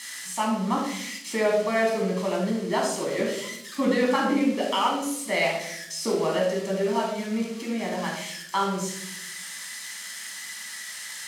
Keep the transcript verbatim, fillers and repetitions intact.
samma. Så jag var tvungen att kolla Mia så ju. Och du hade ju inte alls det såret, utan du hade ju mycket mer det här ans...